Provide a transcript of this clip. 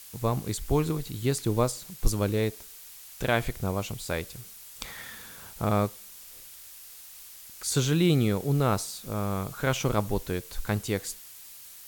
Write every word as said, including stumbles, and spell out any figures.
вам использовать, если у вас позволяет трафик на вашем сайте. К сожалению, у нас хорошо работает контекст